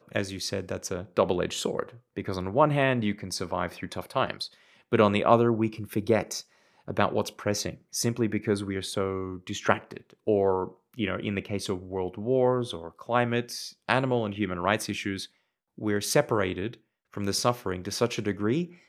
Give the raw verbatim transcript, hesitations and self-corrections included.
as you said, that's a double-edged sword, because on one hand, you can survive through tough times, but on the other, we can forget about what's pressing simply because we are so distracted. Or, you know, in the case of world wars or climate, animal and human rights issues, we're separated from the suffering to such a degree